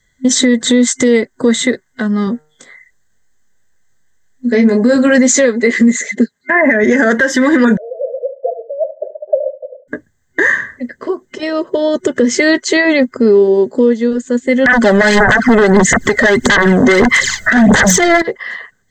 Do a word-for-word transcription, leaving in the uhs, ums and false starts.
に集中して、こうしゅ、あの、なんか今 Google で調べてるんですけど。はいはい。いや、私も今、なんか呼吸法とか集中力を向上させるのがマインドフルネスって書いてあるんで、私、